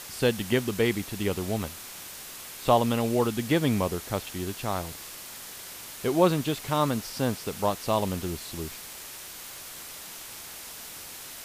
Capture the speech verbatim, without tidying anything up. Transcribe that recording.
said to give the baby to the other woman. Solomon awarded the giving mother custody of the child. It wasn't just common sense that brought Solomon to this solution.